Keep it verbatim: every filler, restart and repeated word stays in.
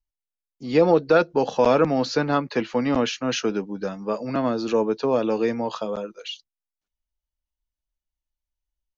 یه مدت با خواهر محسن هم تلفنی آشنا شده بودم و اونم از رابطه و علاقه ما خبر داشت.